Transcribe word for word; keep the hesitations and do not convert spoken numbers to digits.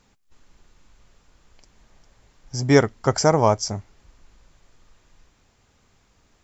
сбер как сорваться